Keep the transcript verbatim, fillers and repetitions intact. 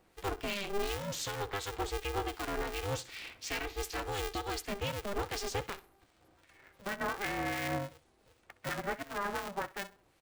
porque ni un solo caso positivo de coronavirus se ha registrado en todo este tiempo, ¿no? Que se sepa. Bueno, eh, la verdad que trabajan bastante,